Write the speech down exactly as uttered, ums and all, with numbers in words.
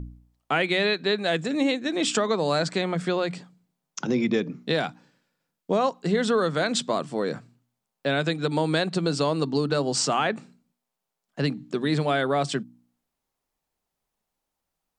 I get it. Didn't I? Didn't he? Didn't he struggle the last game? I feel like. I think he did. Yeah. Well, here's a revenge spot for you, and I think the momentum is on the Blue Devils' side. I think the reason why I rostered